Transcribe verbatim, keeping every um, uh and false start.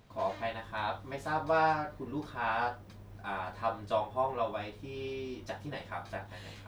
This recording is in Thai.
ขออภัยนะครับไม่ทราบว่าคุณลูกค้าทำจองห้องเราไว้ที่จากที่ไหนครับจากไหนครับ